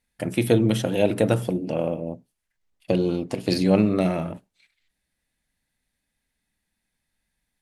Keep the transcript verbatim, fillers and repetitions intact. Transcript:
كان في فيلم شغال كده في ال- في التلفزيون.